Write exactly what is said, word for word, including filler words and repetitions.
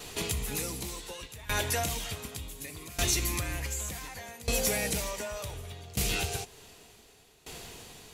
누구보다도 내 마지막 사랑이 되도록